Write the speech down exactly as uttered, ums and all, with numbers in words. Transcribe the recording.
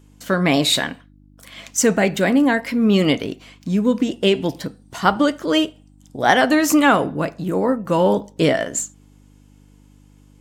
transformation. So by joining our community, you will be able to publicly let others know what your goal is.